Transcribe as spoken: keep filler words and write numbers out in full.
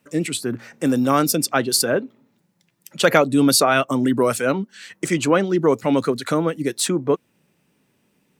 interested in the nonsense I just said, check out Doom Messiah on Libro F M. If you join Libro with promo code Tacoma, you get two books.